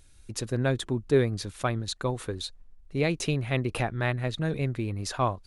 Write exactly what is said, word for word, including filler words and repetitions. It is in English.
It's of the notable doings of famous golfers. The eighteen handicap man has no envy in his heart.